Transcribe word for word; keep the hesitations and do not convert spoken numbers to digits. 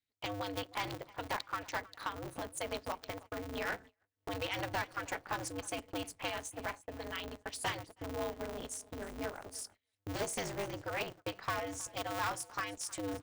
And when the end of that contract comes, let's say they've locked in for a year, when the end of that contract comes, we say, please pay us the rest of the ninety percent and we'll release your euros. This is really great because it allows clients to